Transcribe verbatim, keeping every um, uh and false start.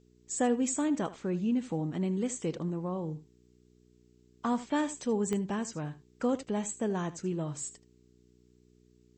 So we signed up for a uniform and enlisted on the roll. Our first tour was in Basra. God bless the lads we lost.